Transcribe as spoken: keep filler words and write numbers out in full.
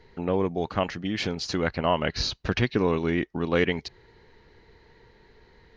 notable contributions to economics, particularly relating to